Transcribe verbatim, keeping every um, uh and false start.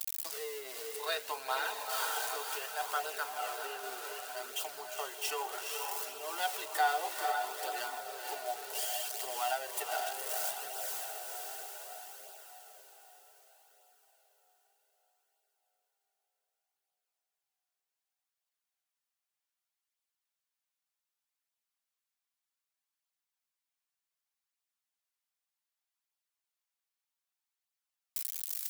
eh, retomar lo que es la parte también del, me han dicho mucho el yoga. No lo he aplicado, pero me gustaría como probar a ver qué tal.